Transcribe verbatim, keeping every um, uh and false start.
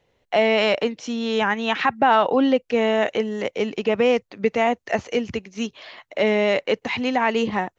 آه، انتي يعني حابة اقولك آه، ال- الاجابات بتاعت اسئلتك دي، آه، التحليل عليها